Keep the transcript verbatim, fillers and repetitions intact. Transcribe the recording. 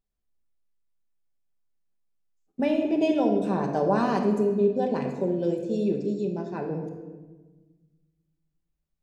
ไม่ไม่ได้ลงค่ะแต่ว่าจริงๆมีเพื่อนหลายคนเลยที่อยู่ที่ยิมอะค่ะลง